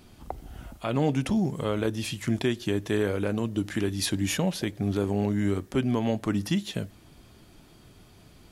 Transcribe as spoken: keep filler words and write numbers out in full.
Ah non, du tout. Euh, la difficulté qui a été la nôtre depuis la dissolution, c'est que nous avons eu peu de moments politiques.